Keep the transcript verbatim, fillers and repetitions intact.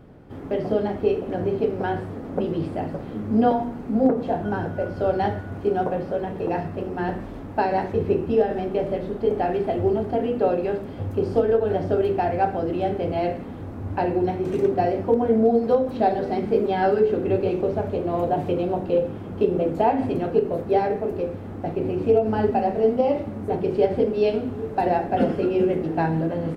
Personas que nos dejen más divisas, no muchas más personas, sino personas que gasten más para efectivamente hacer sustentables algunos territorios que solo con la sobrecarga podrían tener algunas dificultades, como el mundo ya nos ha enseñado, y yo creo que hay cosas que no las tenemos que, que inventar, sino que copiar, porque las que se hicieron mal para aprender, las que se hacen bien para, para seguir replicándolas.